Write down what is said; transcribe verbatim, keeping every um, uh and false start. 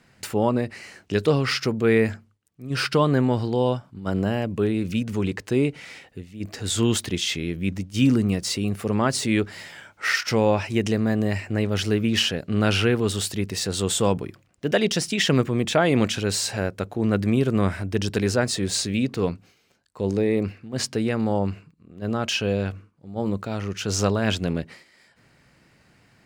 Тфони, для того, щоб ніщо не могло мене би відволікти від зустрічі, від ділення цією інформацією, що є для мене найважливіше – наживо зустрітися з особою. Дедалі частіше ми помічаємо через таку надмірну диджиталізацію світу, коли ми стаємо, неначе, умовно кажучи, залежними